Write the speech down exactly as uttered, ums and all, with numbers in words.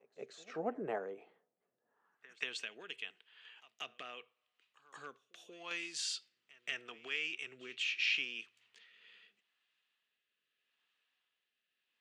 extraordinary. There's that word again, about her poise and the way in which she